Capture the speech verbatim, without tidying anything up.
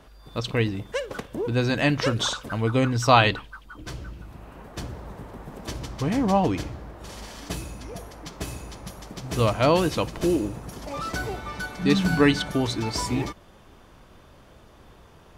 That's crazy. But there's an entrance, and we're going inside. Where are we? The hell is a pool? This race course is a sea.